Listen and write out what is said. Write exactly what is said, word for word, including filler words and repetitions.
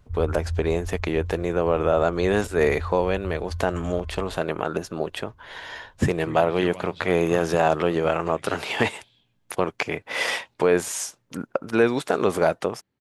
pues la experiencia que yo he tenido, ¿verdad? A mí desde joven me gustan mucho los animales, mucho. Sin Sí, embargo, qué yo creo buenos que ellas ya animales. lo llevaron a otro nivel porque pues l- les gustan los gatos.